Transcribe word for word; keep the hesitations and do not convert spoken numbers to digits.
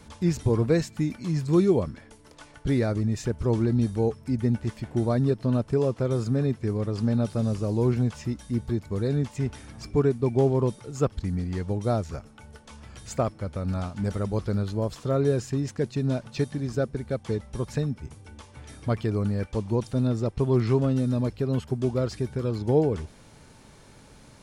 Izbor vesti издвојуваме. Пријавени се проблеми во идентификувањето на телата размените во размената на заложници и притвореници според договорот за примирие во Газа. Стапката на невработеност во Австралија се искачи на четири запирка пет проценти. Македонија е подготвена за продолжување на македонско-бугарските разговори.